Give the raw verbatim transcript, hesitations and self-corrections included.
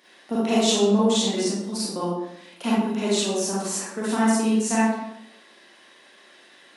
Perpetual motion is impossible. Can perpetual self-sacrifice be exact?